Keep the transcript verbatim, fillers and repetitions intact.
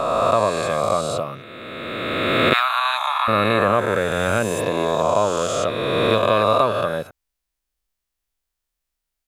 Kanssaan. Niiden apureiden ja hännistelijöiden pauloissa, jotka olivat auttaneet